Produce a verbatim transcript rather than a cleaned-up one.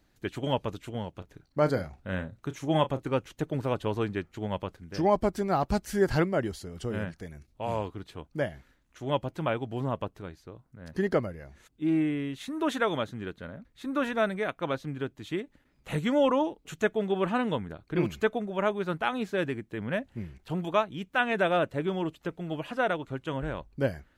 주공 아파트, 주공 아파트. 맞아요. 예. 네, 그 주공 아파트가 주택공사가 져서 이제 주공 아파트인데. 주공 아파트는 아파트의 다른 말이었어요. 저희 네. 때는. 아, 그렇죠. 네. 주공 아파트 말고 모든 아파트가 있어. 네. 그러니까 말이에요. 이 신도시라고 말씀드렸잖아요. 신도시라는 게 아까 말씀드렸듯이 대규모로 주택 공급을 하는 겁니다. 그리고 음. 주택 공급을 하기 위해서는 땅이 있어야 되기 때문에 음. 정부가 이 땅에다가 대규모로 주택 공급을 하자라고 결정을 해요. 네.